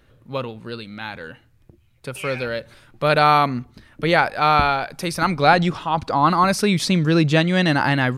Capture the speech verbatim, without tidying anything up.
what'll really matter to further yeah. it. But um, but yeah, uh, Tayson, I'm glad you hopped on. Honestly, you seem really genuine, and and I